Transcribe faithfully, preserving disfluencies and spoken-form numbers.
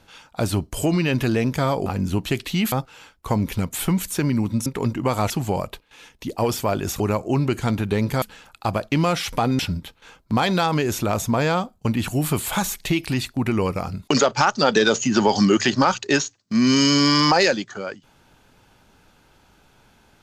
Also prominente Lenker und ein Subjektiv kommen knapp fünfzehn Minuten und überraschend zu Wort. Die Auswahl ist oder unbekannte Denker, aber immer spannend. Mein Name ist Lars Meyer und ich rufe fast täglich gute Leute an. Unser Partner, der das diese Woche möglich macht, ist Meyer Likör.